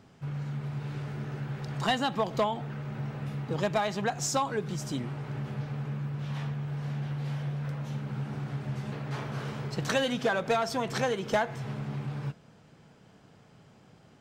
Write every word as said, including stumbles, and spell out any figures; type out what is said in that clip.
Très important de préparer ce plat sans le pistil. C'est très délicat, l'opération est très délicate.